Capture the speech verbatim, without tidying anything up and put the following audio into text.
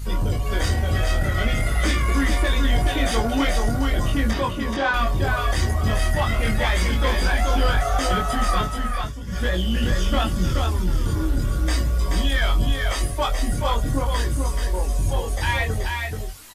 telling you kids are weak, weak, kids knocking down, down. The fucking guys, you don't like shit. And the truth, I'm truth, I'm truth, better leave, trust me, trust me. Yeah, yeah, fuck you, false prophets, false idols, idols.